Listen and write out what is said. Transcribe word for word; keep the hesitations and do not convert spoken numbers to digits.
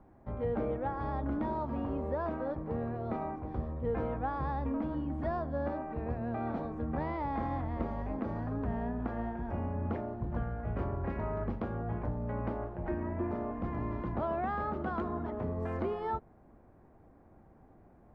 To be riding all these other girls, to be riding these other girls around. Or I'm gonna steal